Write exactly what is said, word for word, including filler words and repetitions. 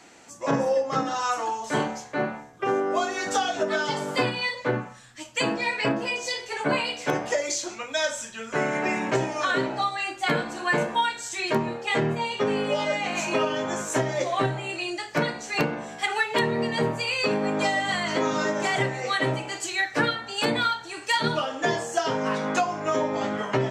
Roll my models. What are you talking about? I'm just saying, I think your vacation can wait. Vacation, Vanessa, you're leaving too. I'm going down to West Fourth Street. You can take me. What are you trying to say? You're leaving the country, and we're never gonna see you again. Get everyone and take the to your coffee, and off you go. Vanessa, I don't know why you're